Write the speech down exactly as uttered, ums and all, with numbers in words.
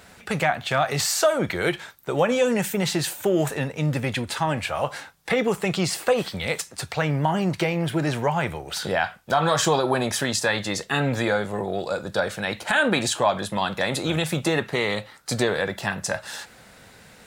Pogačar is so good that when he only finishes fourth in an individual time trial, people think he's faking it to play mind games with his rivals. Yeah, I'm not sure that winning three stages and the overall at the Dauphiné can be described as mind games, even if he did appear to do it at a canter.